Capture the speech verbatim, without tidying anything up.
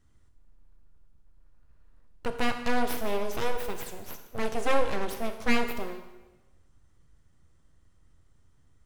But that ash made his ancestors, like his own ash made Cloudstone.